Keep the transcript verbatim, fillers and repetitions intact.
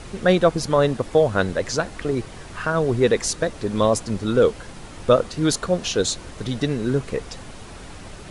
He'd made up his mind beforehand exactly how he had expected Marsden to look, but he was conscious that he didn't look it.